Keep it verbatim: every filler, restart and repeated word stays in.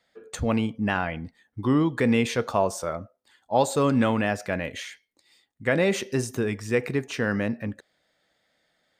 twenty-nine. Guru Ganesha Khalsa, also known as Ganesh. Ganesh is the executive chairman and